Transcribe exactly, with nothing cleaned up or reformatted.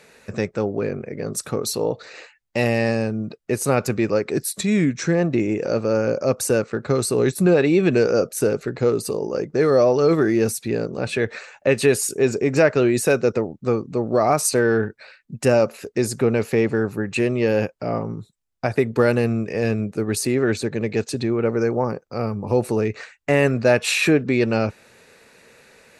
I think they'll win against Coastal. And it's not to be like, it's too trendy of a upset for Coastal. It's not even an upset for Coastal. Like, they were all over E S P N last year. It just is exactly what you said, that the the, the roster depth is going to favor Virginia. Um, I think Brennan and the receivers are going to get to do whatever they want, um, hopefully. And that should be enough